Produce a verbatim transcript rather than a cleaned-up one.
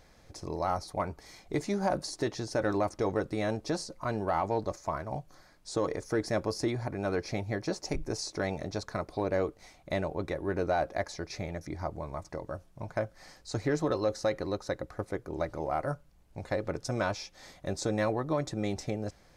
to the last one. If you have stitches that are left over at the end, just unravel the final. So if, for example, say you had another chain here, just take this string and just kind of pull it out and it will get rid of that extra chain if you have one left over. Okay, so here's what it looks like. It looks like a perfect like a ladder. Okay, but it's a mesh. And so now we're going to maintain this